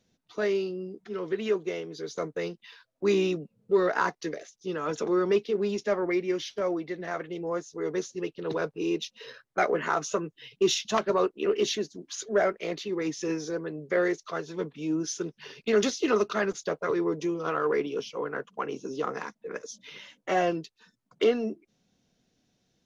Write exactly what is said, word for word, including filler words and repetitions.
playing, you know, video games or something, we were activists, you know, so we were making, we used to have a radio show, we didn't have it anymore, so we were basically making a web page that would have some issue, talk about, you know, issues around anti-racism and various kinds of abuse and, you know, just, you know, the kind of stuff that we were doing on our radio show in our twenties as young activists. And in,